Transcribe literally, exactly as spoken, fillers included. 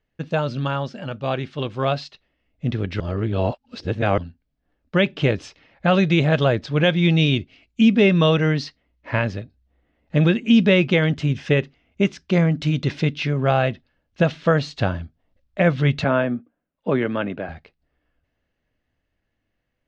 a thousand miles and a body full of rust into a dry. Brake kits, L E D headlights, whatever you need, eBay Motors has it. And with eBay Guaranteed Fit, it's guaranteed to fit your ride the first time, every time, or your money back.